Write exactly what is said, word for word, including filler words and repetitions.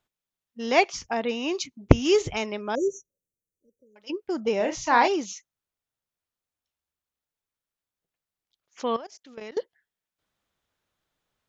Let's arrange these animals according to their size. First, we'll